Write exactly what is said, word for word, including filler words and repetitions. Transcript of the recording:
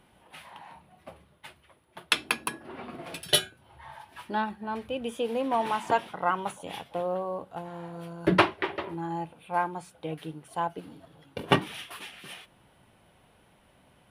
Nah, nanti di sini mau masak rames ya, atau uh, nah, rames daging sapi.